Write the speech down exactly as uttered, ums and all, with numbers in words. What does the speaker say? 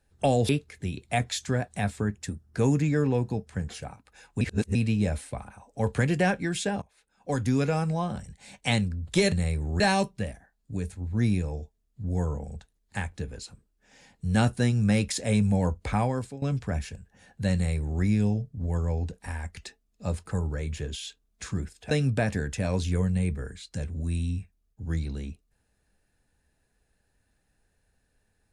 Also, take the extra effort to go to your local print shop with the P D F file, or print it out yourself, or do it online, and get a read out there with real-world activism. Nothing makes a more powerful impression than a real-world act of courageous truth. Nothing better tells your neighbors that we really